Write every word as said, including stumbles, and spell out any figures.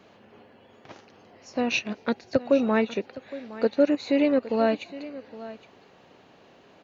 саша а ты такой мальчик который все время плачет